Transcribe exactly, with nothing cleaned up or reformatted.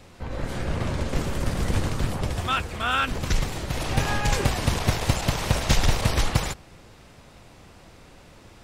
Come on, come on!